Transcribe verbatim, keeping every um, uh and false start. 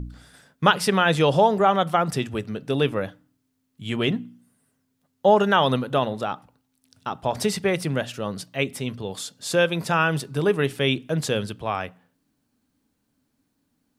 Maximise your home ground advantage with McDelivery. You in? Order now on the McDonald's app. At participating restaurants, eighteen plus. Serving times, delivery fee and terms apply.